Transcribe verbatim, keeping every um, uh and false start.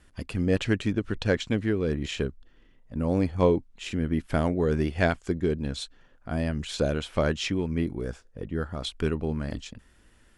I commit her to the protection of your ladyship, and only hope she may be found worthy half the goodness I am satisfied she will meet with at your hospitable mansion.